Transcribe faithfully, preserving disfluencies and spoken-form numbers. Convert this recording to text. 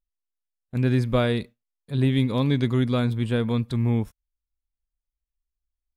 And that is by leaving only the grid lines which I want to move.